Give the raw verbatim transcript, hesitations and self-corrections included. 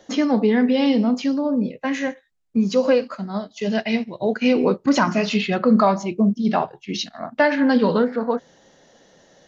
听懂别人，别人也能听懂你，但是你就会可能觉得，哎，我 OK，我不想再去学更高级、更地道的句型了。但是呢，有的时候